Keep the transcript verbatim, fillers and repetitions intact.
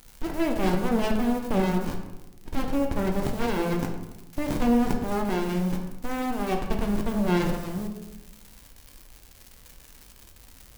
For example, making food, taking care of slaves, pursuing small mines, or Mexicans converting.